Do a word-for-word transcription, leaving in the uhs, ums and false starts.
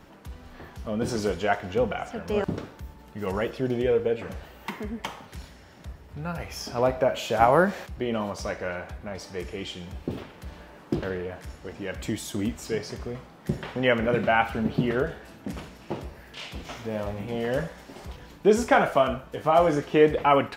Oh, and this is a Jack and Jill bathroom. So you go right through to the other bedroom. Nice. I like that shower. Being almost like a nice vacation area with you have two suites basically. Then you have another bathroom here, down here. This is kind of fun. If I was a kid, I would